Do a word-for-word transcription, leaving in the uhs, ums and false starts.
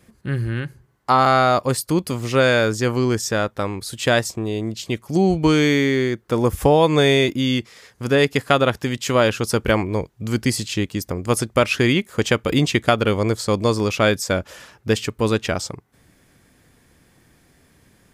Угу. А ось тут вже з'явилися там сучасні нічні клуби, телефони, і в деяких кадрах ти відчуваєш, що це прям, ну, дві тисячі якийсь там двадцять перший рік, хоча б інші кадри, вони все одно залишаються дещо поза часом.